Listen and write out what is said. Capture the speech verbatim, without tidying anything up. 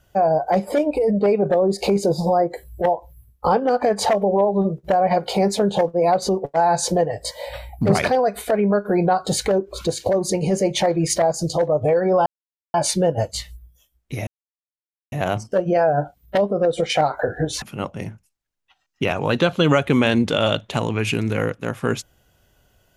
Uh, I think in David Bowie's case, it's like, well, I'm not going to tell the world that I have cancer until the absolute last minute. It was right. kind of like Freddie Mercury not disco- disclosing his H I V status until the very last, last minute. Yeah. Yeah. So, yeah, both of those were shockers. Definitely. Yeah, well, I definitely recommend uh, television, their their first